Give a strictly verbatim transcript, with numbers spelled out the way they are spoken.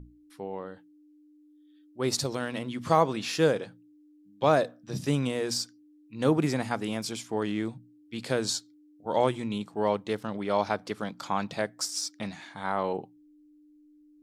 for ways to learn, and you probably should. But the thing is, nobody's going to have the answers for you because we're all unique. We're all different. We all have different contexts and how